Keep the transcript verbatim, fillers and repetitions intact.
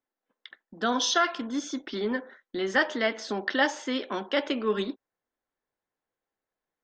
Dans chaque discipline, les athlètes sont classés en catégories.